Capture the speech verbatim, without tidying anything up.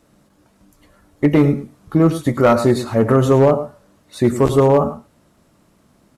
It includes the classes Hydrozoa, Scyphozoa.